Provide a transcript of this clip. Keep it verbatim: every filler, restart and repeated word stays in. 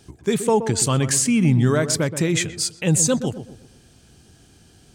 They focus on exceeding your expectations and simple.